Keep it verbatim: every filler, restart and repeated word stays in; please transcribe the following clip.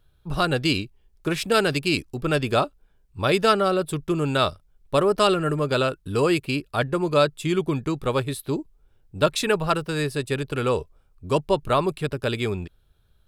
భానది కృష్ణా నదికి ఉపనదిగా, మైదానాల చుట్టూనున్న పర్వతాల నడుమ గల లోయకి అడ్డముగా చీలుకుంటూ ప్రవహిస్తూ దక్షిణ భారతదేశ చరిత్రలో గొప్ప ప్రాముఖ్యత కలిగి ఉంది.